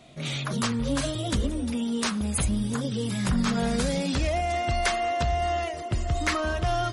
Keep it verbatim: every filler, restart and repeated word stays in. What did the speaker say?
மழையே